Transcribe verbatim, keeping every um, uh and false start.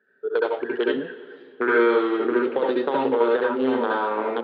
d'avoir pu le gagner. Le, le trois décembre dernier, on a, on a